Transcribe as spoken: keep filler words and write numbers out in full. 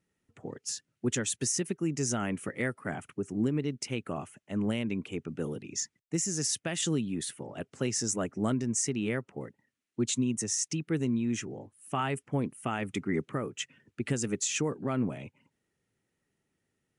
ports, which are specifically designed for aircraft with limited takeoff and landing capabilities. This is especially useful at places like London City Airport, which needs a steeper than usual five point five degree approach because of its short runway